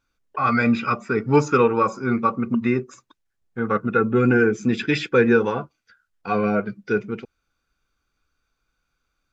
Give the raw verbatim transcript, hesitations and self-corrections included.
Ah Mensch, Atze, ich wusste doch, du hast irgendwas mit dem Dez. Irgendwas mit der Birne ist nicht richtig bei dir, war. Aber das, das wird